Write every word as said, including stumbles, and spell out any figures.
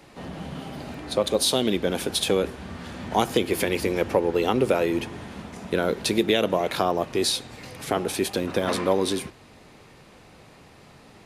So it's got so many benefits to it. I think, if anything, they're probably undervalued. You know, to get, be able to buy a car like this for under fifteen thousand dollars is